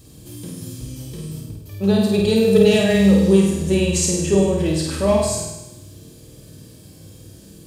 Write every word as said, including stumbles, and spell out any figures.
I'm going to begin the veneering with the St George's Cross.